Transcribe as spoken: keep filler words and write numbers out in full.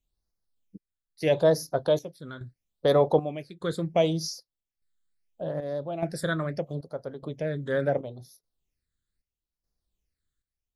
Sí, acá es, acá es opcional. Pero como México es un país, eh, bueno, antes era noventa por ciento católico y te- deben dar menos.